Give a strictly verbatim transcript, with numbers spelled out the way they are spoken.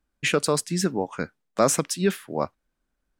Wie schaut's aus diese Woche? Was habt ihr vor?